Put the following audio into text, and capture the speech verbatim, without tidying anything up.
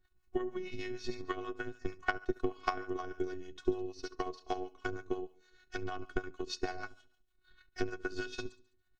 Were we using relevant and practical high-reliability tools across all clinical and non-clinical staff? And the physicians